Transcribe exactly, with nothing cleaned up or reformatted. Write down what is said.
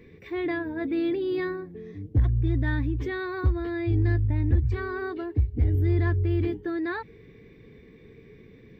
खड़ा देनिया तकदा ही जावा इना तेनू चावा नजरा तेरे तो ना